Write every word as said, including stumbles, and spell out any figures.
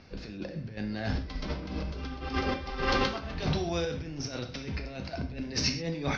بأن معركة بنزرت ذكرى بالنسيان